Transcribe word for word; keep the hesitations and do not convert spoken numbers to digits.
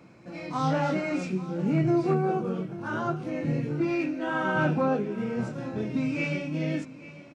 All that is in the world, how can it be not what it is when being is?